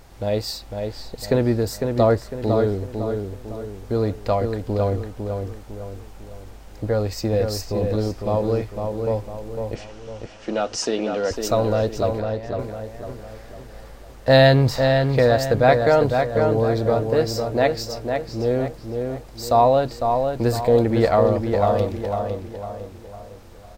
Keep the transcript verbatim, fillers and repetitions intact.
Nice, nice. It's nice. gonna be this gonna be dark blue, blue, blue, blue, really dark really blue. Dark blue. You can barely see that it's still blue, probably. probably. Well, if, if you're not seeing in direct sunlight, like light, like. And, and okay, that's the background. That's the background. No worries about this. About next, this. next, new, new, solid, solid. This is going to be our line.